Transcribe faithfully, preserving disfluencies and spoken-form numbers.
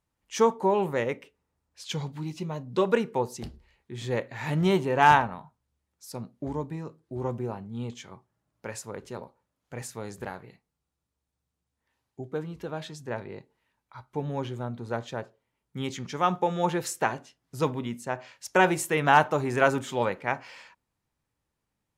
čokoľvek, z čoho budete mať dobrý pocit, že hneď ráno som urobil, urobila niečo pre svoje telo, pre svoje zdravie. Upevní to vaše zdravie a pomôže vám to začať niečím, čo vám pomôže vstať, zobudiť sa, spraviť z tej mátohy zrazu človeka